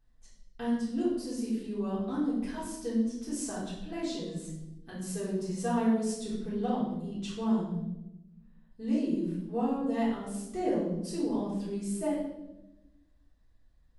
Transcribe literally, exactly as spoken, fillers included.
and looks as if you are unaccustomed to such pleasures, and so desirous to prolong each one. Leave while there are still two or three set